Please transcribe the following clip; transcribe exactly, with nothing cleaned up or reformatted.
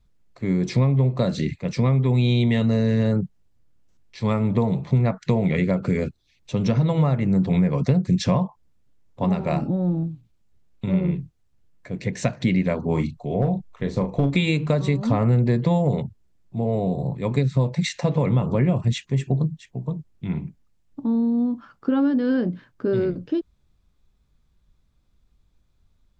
그 중앙동까지. 그러니까 중앙동이면은 중앙동, 풍납동 여기가 그 전주 한옥마을 있는 동네거든. 근처 어, 번화가. 어, 어, 음, 그 객사길이라고 있고 그래서 거기까지 어. 가는데도 뭐 여기서 택시 타도 얼마 안 걸려. 한 십 분, 십오 분, 십오 분? 음. 어, 그러면은 음. 그